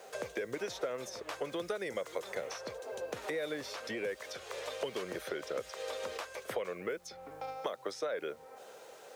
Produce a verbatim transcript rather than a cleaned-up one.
Der Mittelstands- und Unternehmer-Podcast. Ehrlich, direkt und ungefiltert. Von und mit Markus Seidel.